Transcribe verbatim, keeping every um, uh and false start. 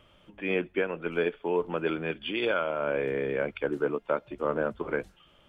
nel piano delle forme dell'energia e anche a livello tattico l'allenatore